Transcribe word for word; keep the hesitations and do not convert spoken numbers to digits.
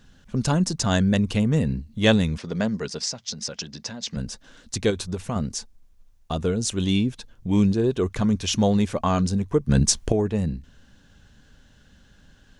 From time to time men came in, yelling for the members of such and such a detachment to go to the front. Others, relieved, wounded, or coming to Smolny for arms and equipment, poured in.